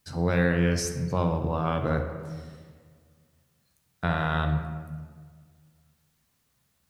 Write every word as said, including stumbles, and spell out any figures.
hilarious, blah, blah, blah, but um,